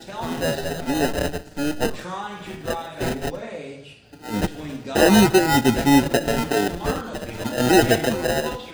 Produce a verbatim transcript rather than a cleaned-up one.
telling us that we're trying to drive a wedge between God and the learn of Him, and we're closer